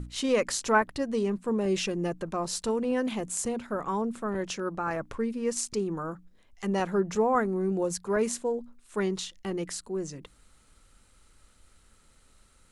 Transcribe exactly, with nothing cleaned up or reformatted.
She extracted the information that the Bostonian had sent her own furniture by a previous steamer and that her drawing room was graceful, French, and exquisite.